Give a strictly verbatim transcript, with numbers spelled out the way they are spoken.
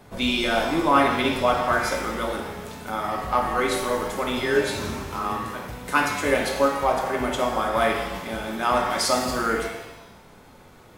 The uh, new line of mini quad parts that we're building uh, I've raced for over twenty years. Um, I concentrated on sport quads pretty much all my life, and now that my sons are